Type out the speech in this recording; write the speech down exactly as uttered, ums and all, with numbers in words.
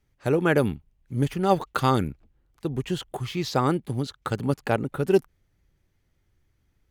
Hello madam, مےٚ چُھ ناو خان تہٕ بہٕ چُھس خوشی سان تہنٛز خدمت کرنہٕ خٲطرٕ۔